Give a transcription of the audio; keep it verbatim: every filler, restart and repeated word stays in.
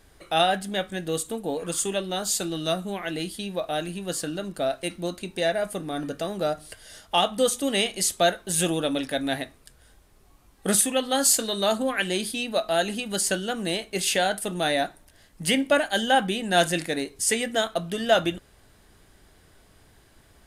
आज मैं अपने दोस्तों को रसूलुल्लाह सल्लल्लाहु अलैहि व आलिहि वसल्लम का एक बहुत ही प्यारा फरमान बताऊंगा। आप दोस्तों ने इस पर ज़रूर अमल करना है। रसूलुल्लाह सल्लल्लाहु अलैहि व आलिहि वसल्लम ने इरशाद फरमाया, जिन पर अल्लाह भी नाजिल करे। सैयदना अब्दुल्ला बिन